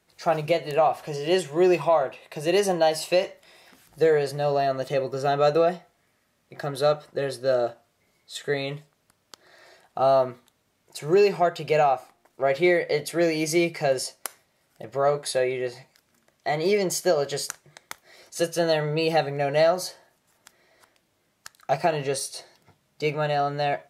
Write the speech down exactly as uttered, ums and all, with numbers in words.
trying to get it off, because it is really hard, because it is a nice fit. There is no lay on the table design, by the way. It comes up, there's the screen. Um, it's really hard to get off. Right here, it's really easy because it broke, so you just, and even still, it just sits in there, me having no nails. I kind of just dig my nail in there,